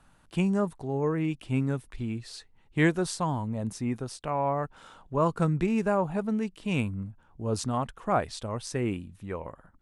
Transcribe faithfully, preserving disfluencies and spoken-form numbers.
King of glory, King of peace, hear the song and see the star. Welcome be thou, heavenly King, was not Christ our Saviour?